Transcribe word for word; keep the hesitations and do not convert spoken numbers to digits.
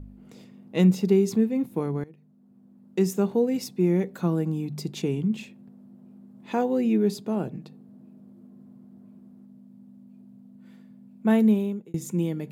And today's moving forward, is the Holy Spirit calling you to change? How will you respond? My name is Nia McKenna.